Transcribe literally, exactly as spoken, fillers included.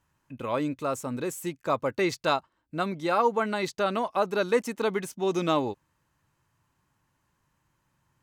Drawing class ಅಂದ್ರೆ ಸಿಕ್ಕಾಪಟ್ಟೆ ಇಷ್ಟ. ನಮ್ಗ್ ಯಾವ್ ಬಣ್ಣ ಇಷ್ಟನೋ ಅದ್ರಲ್ಲೇ ಚಿತ್ರ ಬಿಡಿಸ್ಬೋದು ನಾವು.